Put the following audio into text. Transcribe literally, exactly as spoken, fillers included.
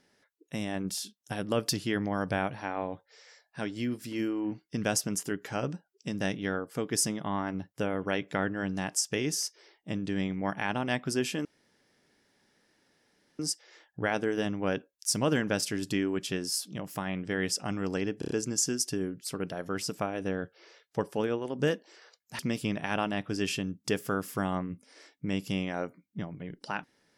And I'd love to hear more about how how you view investments through Cub, in that you're focusing on the right gardener in that space and doing more add-on acquisitions rather than what some other investors do, which is, you know, find various unrelated businesses to sort of diversify their portfolio a little bit. Making an add-on acquisition differ from making a, you know, maybe platform